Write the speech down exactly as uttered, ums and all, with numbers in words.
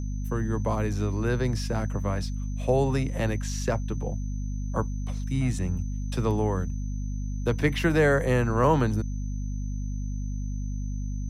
for your bodies as a living sacrifice, holy and acceptable, or pleasing to the Lord. The picture there in Romans,